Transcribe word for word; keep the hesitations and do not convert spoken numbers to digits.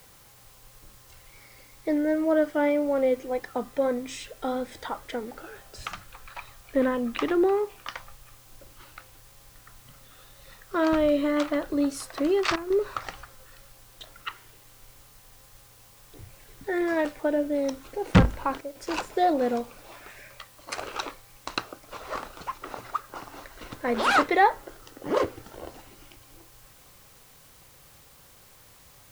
And then what if I wanted like a bunch of top jump cards? Then I'd get them all. I have at least three of them. And I put them in the front pockets. It's they're little. I zip it up.